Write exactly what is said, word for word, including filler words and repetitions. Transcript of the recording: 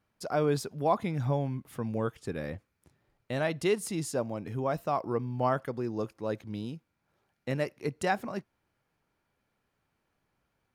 I was walking home from work today, and I did see someone who I thought remarkably looked like me, and it, it definitely